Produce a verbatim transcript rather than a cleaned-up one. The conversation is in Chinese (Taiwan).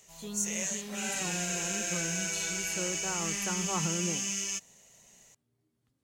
今天从南屯骑车到彰化和美。